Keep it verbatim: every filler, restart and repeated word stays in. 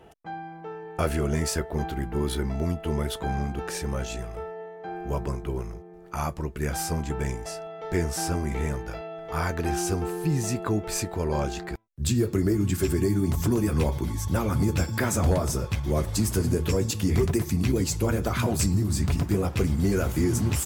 A violência contra o idoso é muito mais comum do que se imagina. O abandono, a apropriação de bens, pensão e renda, a agressão física ou psicológica. Dia primeiro de fevereiro em Florianópolis, na Alameda Casa Rosa, o artista de Detroit que redefiniu a história da House Music pela primeira vez no